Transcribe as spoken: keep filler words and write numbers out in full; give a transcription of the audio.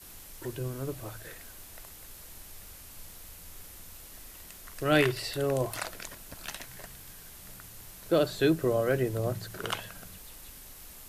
we'll do another pack. Right, so got a super already though, that's good.